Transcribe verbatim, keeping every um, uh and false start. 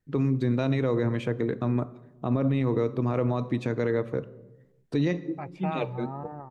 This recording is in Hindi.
तुम जिंदा नहीं रहोगे हमेशा के लिए, अम, अमर नहीं होगा, तुम्हारा मौत पीछा करेगा फिर। तो ये नहीं अच्छा मारते हैं। हाँ।